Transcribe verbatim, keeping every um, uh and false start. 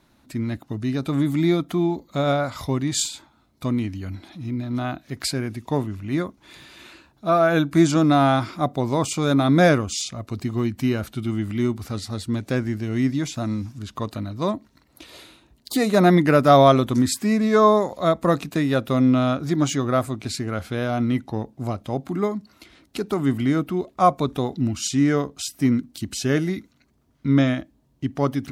την εκπομπή για το βιβλίο του α, «Χωρίς τον ίδιον». Είναι ένα εξαιρετικό βιβλίο. Α, ελπίζω να αποδώσω ένα μέρος από τη γοητεία αυτού του βιβλίου που θα σας μετέδιδε ο ίδιος αν βρισκόταν εδώ. Και για να μην κρατάω άλλο το μυστήριο, α, πρόκειται για τον α, δημοσιογράφο και συγγραφέα Νίκο Βατόπουλο και το βιβλίο του «Από το Μουσείο στην Κυψέλη» με υπότιτλο